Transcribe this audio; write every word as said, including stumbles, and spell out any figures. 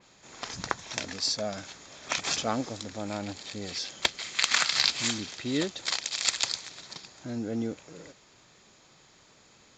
Now this uh, trunk of the banana tree is really peeled, and when you